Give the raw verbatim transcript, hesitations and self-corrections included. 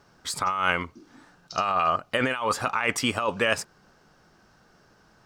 first time. Uh, and then I was I T help desk.